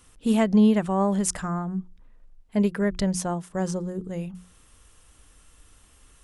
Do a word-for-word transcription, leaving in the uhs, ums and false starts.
He had need of all his calm, and he gripped himself resolutely.